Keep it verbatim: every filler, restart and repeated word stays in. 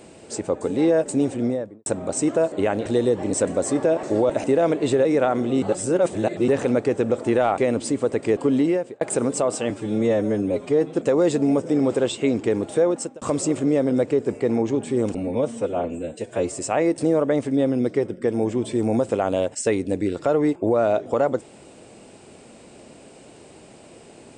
بصفة كلية اثنين بالمئة بنسب بسيطة، يعني إخلالات بنسب بسيطة، واحترام الإجرائية عملية الزرف داخل مكاتب الاقتراع كان بصفة كلية في أكثر من تسعة وتسعين بالمئة من المكاتب. تواجد ممثلين مترشحين كان متفاوت، ستة وخمسين بالمئة من المكاتب كان موجود فيهم ممثل عن قيس سعيد، اثنين وأربعين بالمئة من المكاتب كان موجود فيهم ممثل عن السيد نبيل القروي، وقرابة